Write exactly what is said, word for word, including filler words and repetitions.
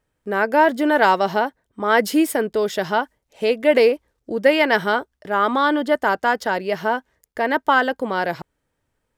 नागार्जुनरावः, माझी सन्तोषः, हेग्गडे, उदयनः, रामानुजताताचार्यः, कनपालकुमारः।